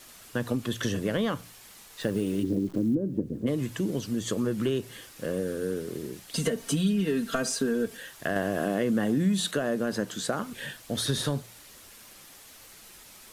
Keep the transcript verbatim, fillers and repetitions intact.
Parce que j'avais rien. J'avais pas de meubles, j'avais rien du tout. Je me suis remeublé euh, petit à petit, euh, grâce euh, à Emmaüs, grâce à tout ça. On se sent